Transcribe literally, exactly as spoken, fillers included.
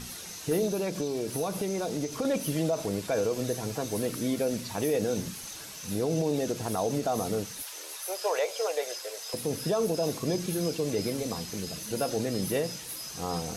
개인들의 그 동학개미랑 이게 금액 기준이다 보니까 여러분들이 항상 보면 이런 자료에는 내용문에도 다 나옵니다만은 스스로 랭킹을 매길 때는 보통 수량보다는 금액 기준을 좀 매기는 게 많습니다. 그러다 보면 이제 아,